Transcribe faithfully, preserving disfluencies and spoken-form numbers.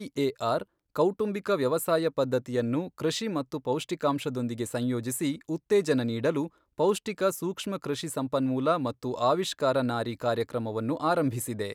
ICAR ಕೌಟುಂಬಿಕ ವ್ಯವಸಾಯ ಪದ್ಧತಿಯನ್ನು ಕೃಷಿ ಮತ್ತು ಪೌಷ್ಟಿಕಾಂಶದೊಂದಿಗೆ ಸಂಯೋಜಿಸಿ ಉತ್ತೇಜನ ನೀಡಲು ಪೌಷ್ಟಿಕ ಸೂಕ್ಷ್ಮ ಕೃಷಿ ಸಂಪನ್ಮೂಲ ಮತ್ತು ಆವಿಷ್ಕಾರ ನಾರಿ ಕಾರ್ಯಕ್ರಮವನ್ನು ಆರಂಭಿಸಿದೆ.